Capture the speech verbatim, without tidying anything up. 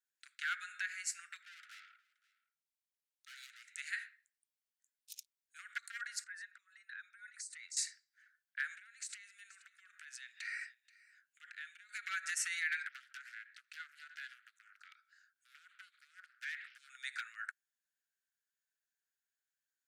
तो क्या बनता है इस नोटोकॉर्ड में, आइए देखते हैं। Notochord is present only in embryonic stage. Embryonic stage में नोटोकॉर्ड प्रेजेंट है, बट एम्ब्रियो के बाद जैसे ही एडल्ट बनता है तो क्या हो जाता है नोटोकॉर्ड का, नोटोकॉर्ड बैकबोन में कन्वर्ट